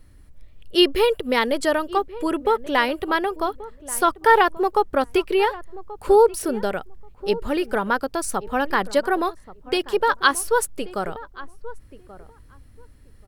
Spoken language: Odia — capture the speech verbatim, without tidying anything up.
ଇଭେଣ୍ଟ ମ୍ୟାନେଜରଙ୍କ ପୂର୍ବ କ୍ଲାଏଣ୍ଟମାନଙ୍କ ସକାରାତ୍ମକ ପ୍ରତିକ୍ରିୟା ଖୁବ୍ ସୁନ୍ଦର। ଏଭଳି କ୍ରମାଗତ ସଫଳ କାର୍ଯ୍ୟକ୍ରମ ଦେଖିବା ଆଶ୍ୱସ୍ତିକର।